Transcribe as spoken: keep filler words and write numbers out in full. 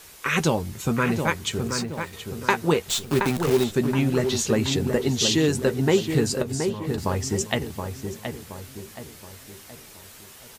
add-on for manufacturers, at which we've been calling for new legislation that ensures that makers of smart devices